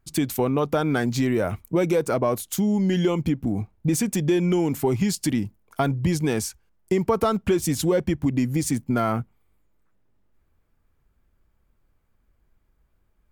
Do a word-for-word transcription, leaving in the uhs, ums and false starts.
state for northern Nigeria wey get about two million people. The city dey known for history and business. Important places where people dey visit na